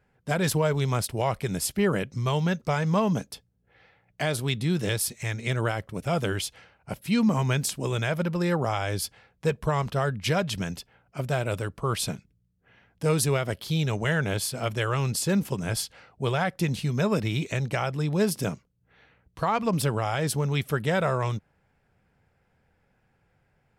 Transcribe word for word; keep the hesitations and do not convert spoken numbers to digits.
That is why we must walk in the Spirit moment by moment. As we do this and interact with others, a few moments will inevitably arise that prompt our judgment of that other person. Those who have a keen awareness of their own sinfulness will act in humility and godly wisdom. Problems arise when we forget our own